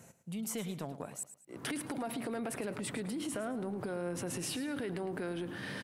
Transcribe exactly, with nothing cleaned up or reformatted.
d'une série d'angoisses. Triste pour ma fille quand même parce qu'elle a plus que dix, hein, donc euh, ça c'est sûr. Et donc euh, je,